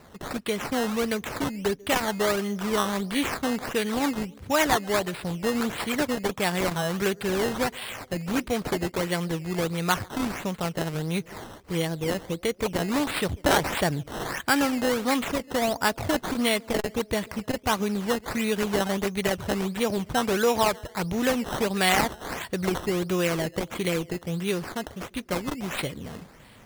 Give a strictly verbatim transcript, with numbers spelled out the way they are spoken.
Application au monoxyde de carbone dû à un dysfonctionnement du poêle à bois de son domicile rue des Carrières à Ambleteuse. Dix pompiers de caserne de Boulogne-Marcoux sont intervenus. Les R D F étaient également sur place. Un homme de vingt-sept ans à trottinette a été percuté par une voiture hier en début d'après-midi rond-point de l'Europe à Boulogne-sur-Mer. Blessé au dos et à la tête, il a été conduit au centre hospitalier du Chêne.